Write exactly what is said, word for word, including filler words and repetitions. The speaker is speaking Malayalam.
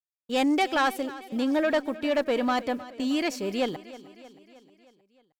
എന്റെ ക്ലാസ്സിൽ നിങ്ങളുടെ കുട്ടിയുടെ പെരുമാറ്റം തീരെ ശരിയല്ല.